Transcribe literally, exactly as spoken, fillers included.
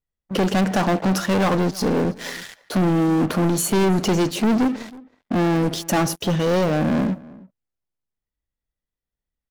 quelqu'un que tu as rencontré lors de te, ton, ton lycée ou tes études euh, qui t'a inspiré euh...